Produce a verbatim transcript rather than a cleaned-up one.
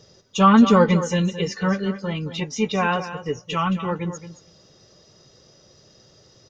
John Jorgensen is currently playing gypsy jazz with his John Jorgensen